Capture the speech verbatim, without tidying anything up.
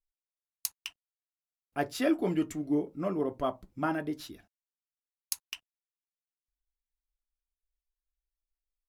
Achiel kuom jotugo noluoro pap mana dichiel.